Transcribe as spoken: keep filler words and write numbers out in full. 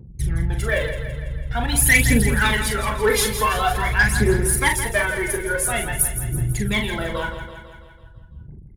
You're in Madrid. How many sanctions were added to your operation file after I asked you to respect the boundaries of your assignments? Too many, Layla.